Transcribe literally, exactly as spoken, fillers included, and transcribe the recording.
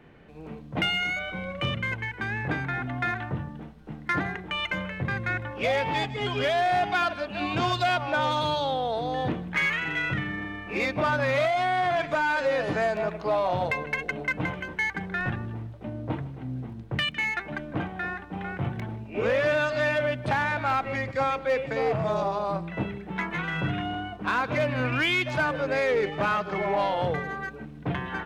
Yeah, did you hear about the news up north? It's about everybody Santa Claus. Well, every time I pick up a paper, I can read something about the wall.